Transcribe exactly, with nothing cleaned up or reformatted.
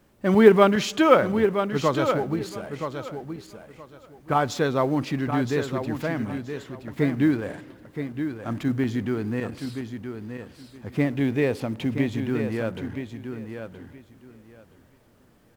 And we have understood, and we have understood, because that's what we say. Because that's what we say. God says, I want you to do this with your family. I can't do that. I can't do that. I'm too busy doing this. I'm too busy doing this. I can't do this. I'm too busy doing the other. I'm too busy doing the other.